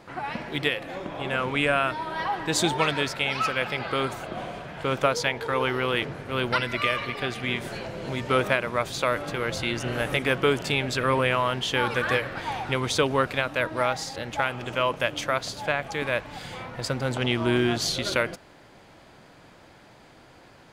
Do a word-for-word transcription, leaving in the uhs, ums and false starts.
We did. You know, we uh, this was one of those games that I think both both us and Curley really really wanted to get, because we've we both had a rough start to our season. I think that both teams early on showed that they're, you know, we're still working out that rust and trying to develop that trust factor that, and sometimes when you lose, you start to